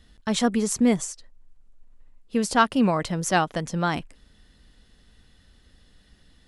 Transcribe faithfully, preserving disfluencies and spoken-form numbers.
I shall be dismissed." He was talking more to himself than to Mike.